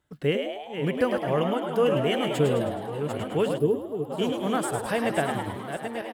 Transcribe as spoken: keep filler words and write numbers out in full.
ᱛᱮ ᱢᱤᱫᱴᱟᱝ ᱦᱚᱲᱢᱚ ᱫᱚ ᱞᱮᱱ ᱚᱪᱚᱭᱟ ᱠᱳᱪ ᱫᱚ ᱤᱧ ᱚᱱᱟ ᱥᱟᱯᱷᱟᱭ ᱢᱮᱛᱟᱫᱤᱧᱟ